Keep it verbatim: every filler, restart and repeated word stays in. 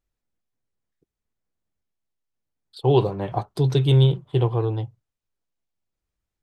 そうだね。圧倒的に広がるね。